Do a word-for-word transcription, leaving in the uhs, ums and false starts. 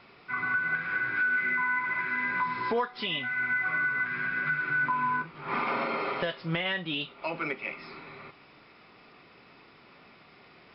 fourteen. That's Mandy. Open the case.